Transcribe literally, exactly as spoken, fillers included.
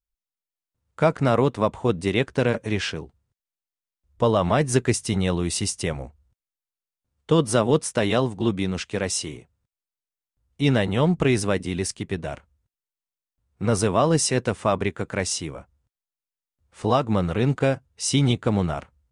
Как народ в обход директора решил поломать закостенелую систему. Тот завод стоял в глубинушке России. И на нем производили скипидар. Называлась эта фабрика красиво. Флагман рынка — синий коммунар.